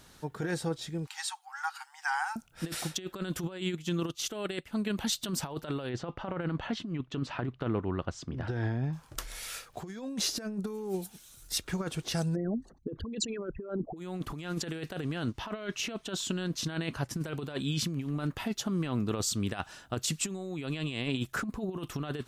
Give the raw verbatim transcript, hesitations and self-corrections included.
그래서 지금 계속 올라갑니다. 네, 국제유가는 두바이 이후 기준으로 칠월에 평균 팔십 점 사오 달러에서 팔월에는 팔십육 점 사육 달러로 올라갔습니다. 네. 고용시장도 지표가 좋지 않네요. 네, 통계청이 발표한 고용 동향 자료에 따르면 팔월 취업자 수는 지난해 같은 달보다 이십육만 팔천 명 늘었습니다. 어, 집중호우 영향에 이 큰 폭으로 둔화됐던